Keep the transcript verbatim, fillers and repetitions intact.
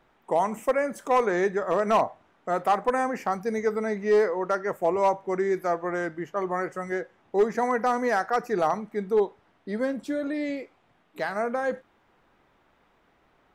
conference college না, তারপরে আমি শান্তিনিকেতনে গিয়ে ওটাকে ফলো আপ করি, তারপরে বিশাল ভাঁড়ের সঙ্গে ওই সময়টা আমি একা ছিলাম, কিন্তু ইভেনচুয়ালি ক্যানাডায়